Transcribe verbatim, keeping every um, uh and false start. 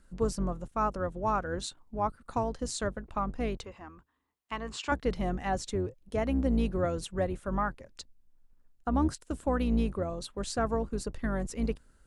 bosom of the Father of waters, Walker called his servant Pompey to him, and instructed him as to getting the Negroes ready for market. Amongst the forty Negroes were several whose appearance indicated